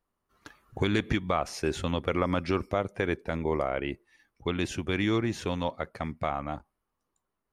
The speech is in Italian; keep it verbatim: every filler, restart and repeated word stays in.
Quelle più basse sono per la maggior parte rettangolari, quelle superiori sono a campana.